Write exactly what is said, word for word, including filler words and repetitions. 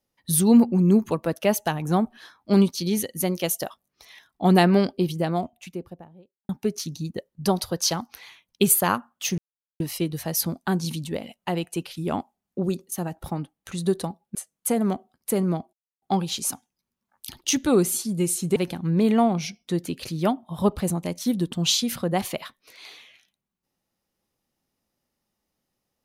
Zoom ou nous, pour le podcast, par exemple, on utilise Zencastr. En amont, évidemment, tu t'es préparé un petit guide d'entretien et ça, tu le fais de façon individuelle avec tes clients. Oui, ça va te prendre plus de temps. C'est tellement, tellement enrichissant. Tu peux aussi décider avec un mélange de tes clients représentatif de ton chiffre d'affaires.